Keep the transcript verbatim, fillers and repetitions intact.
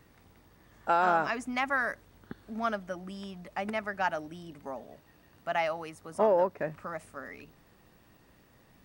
Uh, um, I was never one of the lead. I never got a lead role, but I always was on oh, the okay. periphery.